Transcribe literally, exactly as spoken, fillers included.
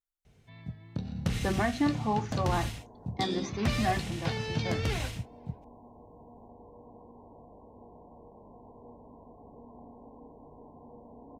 The merchant holds the light, and the stationer conducts the search.